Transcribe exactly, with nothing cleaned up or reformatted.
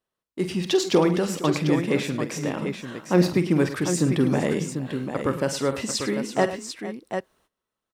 If you've just joined us on Communication Mixdown, I'm speaking with Kristin Du Mez, a professor of history at